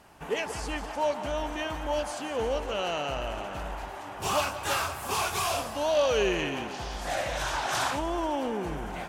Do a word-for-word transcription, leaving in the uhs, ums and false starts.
Esse fogão me emociona. Bota fogo! Dois! Um!